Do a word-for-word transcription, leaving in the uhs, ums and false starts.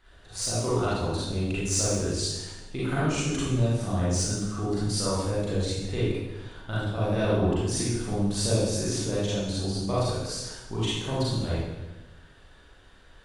Several adult naked sailors, he crouched between their thighs and called himself their dirty pig, and by their orders he performed services for their genitals and buttocks, which he contemplated.